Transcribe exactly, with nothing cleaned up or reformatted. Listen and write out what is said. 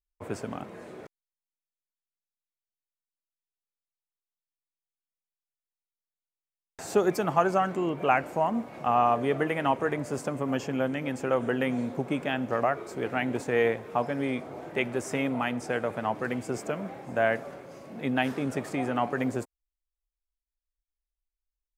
Office में So it's a horizontal platform. Uh, we are building an operating system for machine learning. Instead of building cookie can products, we are trying to say, how can we take the same mindset of an operating system that in nineteen sixties an operating system